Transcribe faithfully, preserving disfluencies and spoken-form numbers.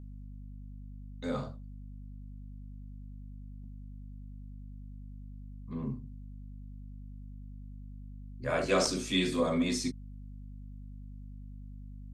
Ja. Hm. Ja, hier hast du viel so ermäßigt.